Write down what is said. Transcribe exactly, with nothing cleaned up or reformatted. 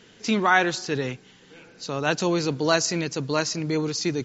riders today. So that's always a blessing. It's a blessing to be able to see the